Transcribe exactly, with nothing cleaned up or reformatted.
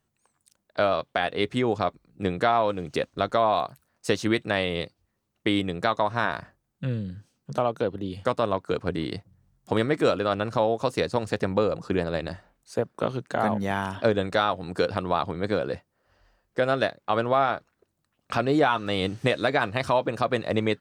เอ่อแปด April ครับหนึ่งเก้าหนึ่งเจ็ดแล้วก็เสียชีวิตในปีหนึ่งเก้าเก้าห้าอืมตอนเราเกิดพอดีก็ตอนเราเกิดพอดีผมยังไม่เกิดเลยตอนนั้นเขาเขาเสียช่วง September มันคือเดือนอะไรนะเซปก็คือเก้ากันยาเออเดือนเก้าผมเกิดธันวาผมไม่เกิดเลยก็นั่นแหละเอาเป็นว่าคำนิยามในเน็ตแล้วกันให้เขาเป็นเขาเป็นแอนิเม